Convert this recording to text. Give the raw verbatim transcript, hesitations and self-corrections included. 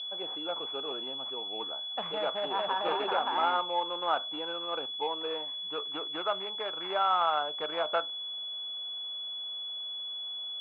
Que siga José Rodríguez no se bola. Que llamamos, no nos atiende, no nos responde. Yo, yo, yo también querría, querría estar